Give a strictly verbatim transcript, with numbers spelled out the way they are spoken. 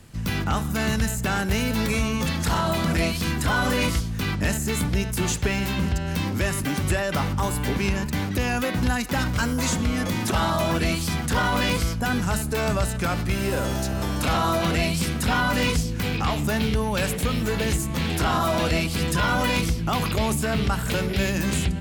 Auch wenn es daneben geht, trau dich, trau dich, es ist nie zu spät. Wer's nicht selber ausprobiert, der wird leichter angeschmiert. Trau dich, trau dich, dann hast du was kapiert. Trau dich, trau dich, auch wenn du erst fünf bist. Trau dich, trau dich, auch Große machen Mist.